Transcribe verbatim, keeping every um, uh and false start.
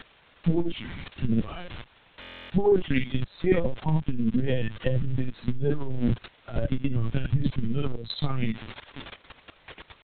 Poetry tonight. Poetry is self-often read as this literal, uh, you know, as this literal science.